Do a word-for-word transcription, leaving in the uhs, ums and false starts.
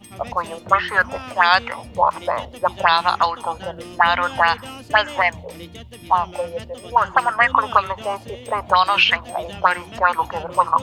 Ponieważ dokład głosem zaprava autonomnih naroda na zemlji. Ako je bilo samo nekoliko mjeseci pred donošenja istorijske odluke Vrhovnog